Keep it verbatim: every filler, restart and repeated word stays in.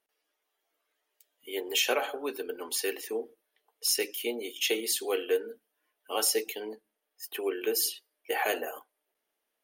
Yennecraḥ wudem n umsaltu, sakin yečča-yi s wallen ɣas akken tettwelles liḥala.